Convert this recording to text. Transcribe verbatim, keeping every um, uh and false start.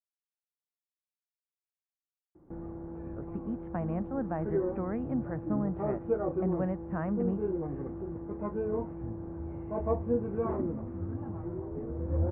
To each financial advisor's story and personal interest, and when it's time to meet